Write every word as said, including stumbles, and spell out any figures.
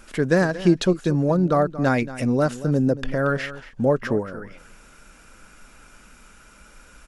After that he took them one dark night and left them in the parish mortuary.